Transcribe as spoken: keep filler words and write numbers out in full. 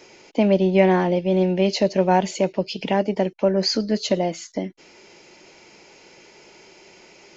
La parte meridionale viene invece a trovarsi a pochi gradi dal polo sud celeste.